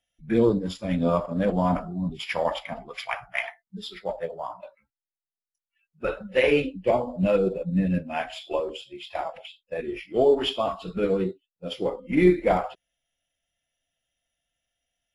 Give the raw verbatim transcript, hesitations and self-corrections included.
building this thing up, and they'll wind up with one of these charts kind of looks like that. This is what they'll wind up with. But they don't know the min and max flows to these towers. That is your responsibility. That's what you've got to